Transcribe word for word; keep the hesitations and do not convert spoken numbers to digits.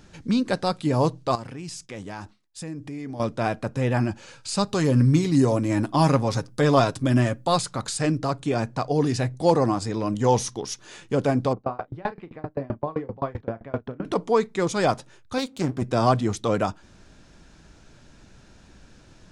Minkä takia ottaa riskejä sen tiimoilta, että teidän satojen miljoonien arvoiset pelaajat menee paskaksi sen takia, että oli se korona silloin joskus. Joten tota, järkikäteen paljon vaihtoja käyttöön. Nyt on poikkeusajat. Kaikkien pitää adjustoida